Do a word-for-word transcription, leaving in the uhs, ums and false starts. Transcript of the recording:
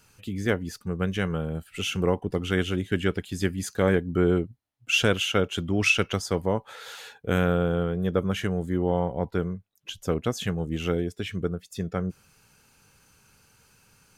jakich zjawisk my będziemy w przyszłym roku, także jeżeli chodzi o takie zjawiska jakby szersze czy dłuższe czasowo, niedawno się mówiło o tym, czy cały czas się mówi, że jesteśmy beneficjentami